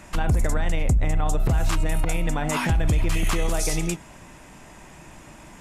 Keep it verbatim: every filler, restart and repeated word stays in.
Lives like I ran it, and all the flashes and pain in my head kinda making me feel like enemy.